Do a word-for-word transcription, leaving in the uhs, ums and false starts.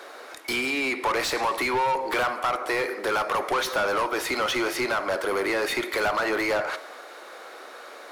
y por ese motivo gran parte de la propuesta de los vecinos y vecinas, me atrevería a decir que la mayoría,